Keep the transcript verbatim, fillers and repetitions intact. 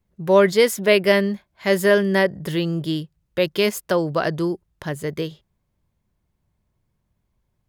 Borges vegan hazelnut ꯗ꯭ꯔꯤꯡꯛꯒꯤ package ꯇꯧꯕ ꯑꯗꯨ ꯐꯖꯗꯦ꯫